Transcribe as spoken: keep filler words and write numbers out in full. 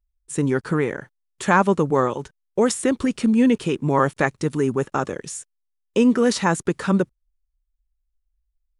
in your career, travel the world, or simply communicate more effectively with others. English has become the